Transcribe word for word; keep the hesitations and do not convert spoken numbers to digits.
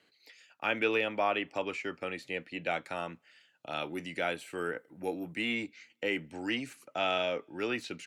I'm Billy Embody, publisher of Pony Stampede dot com, uh, with you guys for what will be a brief, uh, really subscribe.